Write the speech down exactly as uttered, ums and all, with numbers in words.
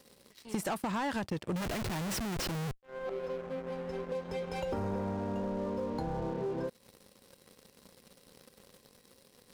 Sie ist auch verheiratet und hat ein kleines Mädchen.